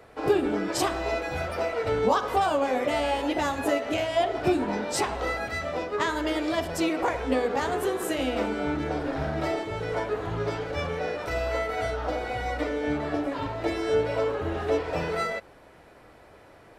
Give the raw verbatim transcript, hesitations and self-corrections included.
Boom, chop. Walk forward and you bounce again. Boom, chop. Element left to your partner, balance and sing.